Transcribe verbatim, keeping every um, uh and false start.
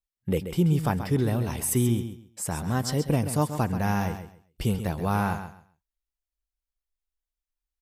เด็กที่มีฟันขึ้นแล้วหลายซี่สามารถใช้แปรงซอกฟันได้เพียงแต่ว่า